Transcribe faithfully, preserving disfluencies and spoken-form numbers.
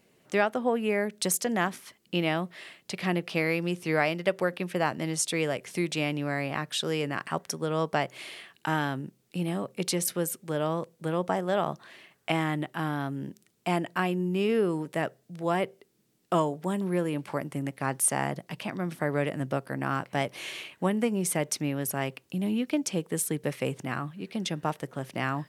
throughout the whole year, just enough, you know, to kind of carry me through. I ended up working for that ministry like through January actually, and that helped a little, but, um, you know, it just was little, little by little. And, um, and I knew that what, oh, one really important thing that God said, I can't remember if I wrote it in the book or not, but one thing he said to me was like, you know, you can take this leap of faith now. You can jump off the cliff now.